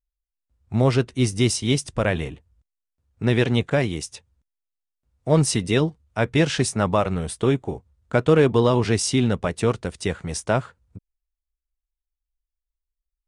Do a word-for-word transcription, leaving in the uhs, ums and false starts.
Может, и здесь есть параллель? Наверняка есть. Он сидел, опершись на барную стойку, которая была уже сильно потерта в тех местах,